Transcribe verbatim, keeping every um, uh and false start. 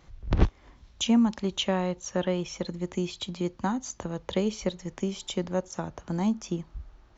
чем отличается racer две тысячи девятнадцатого от racer две тысячи двадцатого найти